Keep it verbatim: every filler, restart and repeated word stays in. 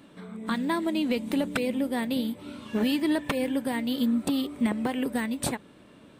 అన్నామని వ్యక్తుల పేర్లు కానీ, వీధుల పేర్లు కానీ, ఇంటి నెంబర్లు కానీ చెప్